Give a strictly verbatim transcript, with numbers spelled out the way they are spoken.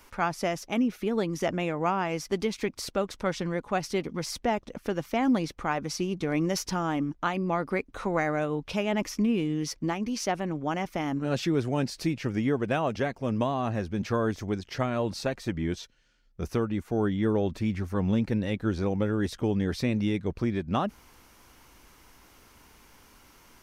process any feelings that may arise. The district spokesperson requested respect for the family's privacy during this time. I'm Margaret Carrero, K N X News, ninety-seven point one F M. Well, she was once Teacher of the Year, but now Jacqueline Ma has been charged with child sex abuse. The thirty-four-year-old teacher from Lincoln Acres Elementary School near San Diego pleaded not